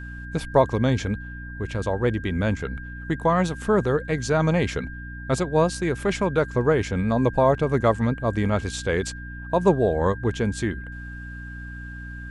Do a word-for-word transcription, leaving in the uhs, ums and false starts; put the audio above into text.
This proclamation, which has already been mentioned, requires a further examination, as it was the official declaration on the part of the government of the United States of the war which ensued.